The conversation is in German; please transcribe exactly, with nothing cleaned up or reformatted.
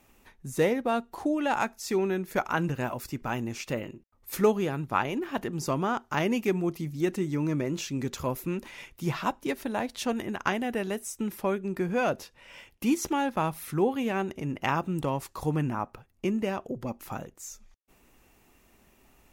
Selber coole Aktionen für andere auf die Beine stellen. Florian Wein hat im Sommer einige motivierte junge Menschen getroffen. Die habt ihr vielleicht schon in einer der letzten Folgen gehört. Diesmal war Florian in Erbendorf-Krummenab in der Oberpfalz.